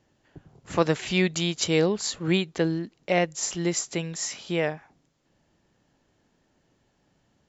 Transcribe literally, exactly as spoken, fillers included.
For the few details, read the ads listings here.